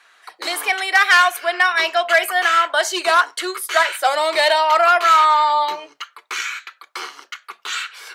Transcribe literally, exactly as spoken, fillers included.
Liz can leave the house with no ankle bracelet on, but she got two strikes, so don't get all wrong.